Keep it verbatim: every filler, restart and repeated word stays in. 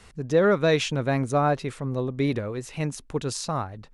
The derivation of anxiety from the libido is hence put aside,